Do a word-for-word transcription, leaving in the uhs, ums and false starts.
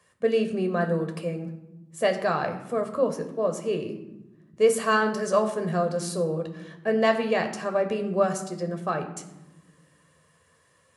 "Believe me, my lord king," said Guy, for of course it was he, "this hand has often held a sword, and never yet have I been worsted in a fight.